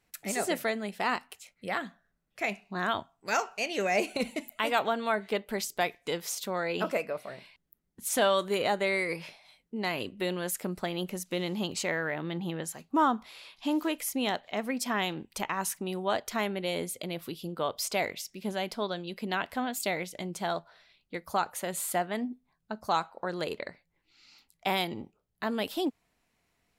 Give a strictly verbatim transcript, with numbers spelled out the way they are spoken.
This is a friendly fact. Yeah. Okay. Wow. Well, anyway. I got one more good perspective story. Okay, go for it. So the other night, Boone was complaining because Boone and Hank share a room, and he was like, Mom, Hank wakes me up every time to ask me what time it is and if we can go upstairs, because I told him you cannot come upstairs until your clock says seven o'clock or later. And I'm like, Hank,